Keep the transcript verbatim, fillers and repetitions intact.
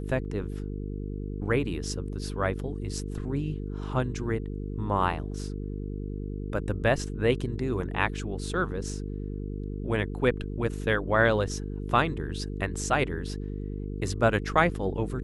effective radius of this rifle is three hundred miles. But the best they can do in actual service, when equipped with their wireless finders and sighters, is but a trifle over